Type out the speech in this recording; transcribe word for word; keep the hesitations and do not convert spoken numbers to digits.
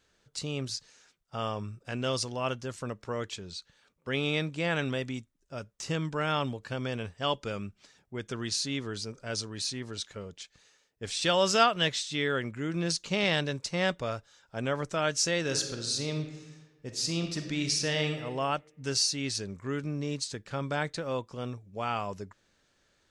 teams um, and knows a lot of different approaches. Bringing in Gannon, maybe uh, Tim Brown will come in and help him with the receivers as a receivers coach. If Shell is out next year and Gruden is canned in Tampa, I never thought I'd say this, but it seemed, it seemed to be saying a lot this season. Gruden needs to come back to Oakland. Wow, the